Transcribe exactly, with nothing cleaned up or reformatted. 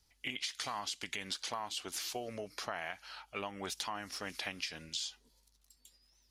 Each class begins class with formal prayer along with time for intentions.